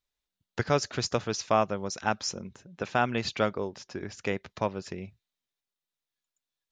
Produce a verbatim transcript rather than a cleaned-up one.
Because Christopher's father was absent, the family struggled to escape poverty.